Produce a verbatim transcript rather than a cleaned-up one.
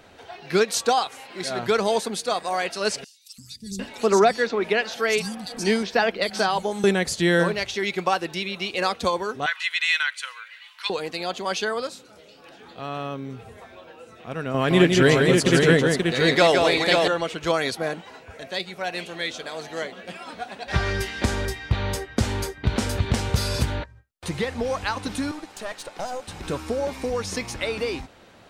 Good stuff. You yeah. see good, wholesome stuff. All right, so let's, for the record, so we get it straight, new Static X album. Next year. Early next year, you can buy the D V D in October. Live D V D in October. Cool. Anything else you want to share with us? Um, I don't know. I need, oh, a, I need drink. a drink. Let's get a drink. Let's get a drink. There you go. Wayne, thank you very much for joining us, man. And thank you for that information. That was great. To get more altitude, text ALT to four four six eight eight.